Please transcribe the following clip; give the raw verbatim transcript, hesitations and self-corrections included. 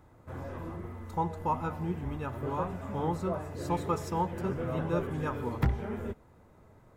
trente-trois avenue du Minervois, onze, cent soixante, Villeneuve-Minervois.